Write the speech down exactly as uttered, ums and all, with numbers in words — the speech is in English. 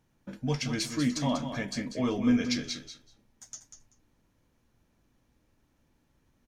much of his free time painting oil miniatures.